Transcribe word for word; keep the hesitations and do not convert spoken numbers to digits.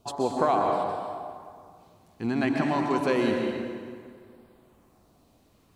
gospel of Christ. And then they come up with a